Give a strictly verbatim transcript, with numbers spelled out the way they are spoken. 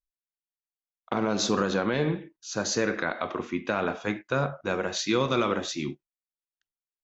En el sorrejament se cerca aprofitar l'efecte d'abrasió de l'abrasiu.